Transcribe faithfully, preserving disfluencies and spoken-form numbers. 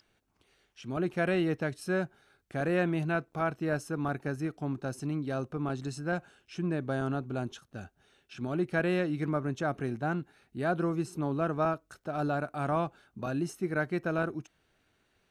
Shimoliy Koreya yetakchisi Koreya Mehnat partiyasi markaziy qo'mitasining yalpi majlisida shunday bayonot bilan chiqdi. Shimoliy Koreya yigirma birinchi apreldan yadroviy sinovlar va qit'alararo ballistik raketalar